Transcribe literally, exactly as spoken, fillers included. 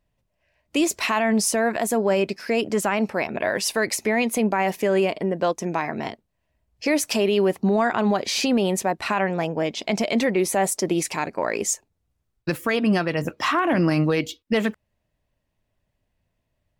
These patterns serve as a way to create design parameters for experiencing biophilia in the built environment. Here's Katie with more on what she means by pattern language and to introduce us to these categories. The framing of it as a pattern language, there's a